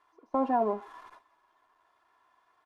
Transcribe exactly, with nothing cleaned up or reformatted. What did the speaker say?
Saint-Germain.